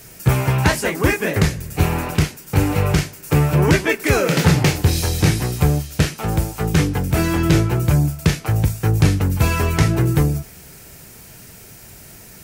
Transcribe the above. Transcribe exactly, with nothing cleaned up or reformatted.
I say whip it, whip it good.